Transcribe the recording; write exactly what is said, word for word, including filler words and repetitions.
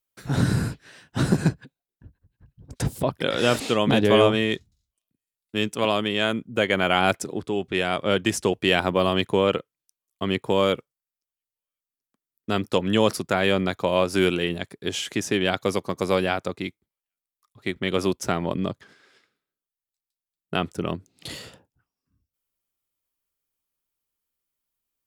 What the fuck? Ja, nem tudom, mint valami, mint valami ilyen degenerált utópiá, disztópiában, amikor, amikor nem tudom, nyolc után jönnek az űrlények, és kiszívják azoknak az agyát, akik, akik még az utcán vannak. Nem tudom.